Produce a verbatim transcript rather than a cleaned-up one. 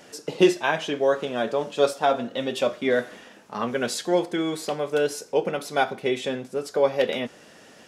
It is actually working. I don't just have an image up here. I'm going to scroll through some of this, open up some applications. Let's go ahead and